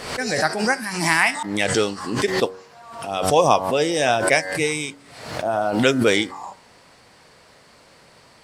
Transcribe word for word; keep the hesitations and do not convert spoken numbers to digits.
Các người ta cũng rất hăng hái. Nhà trường cũng tiếp tục uh, phối hợp với uh, các cái uh, đơn vị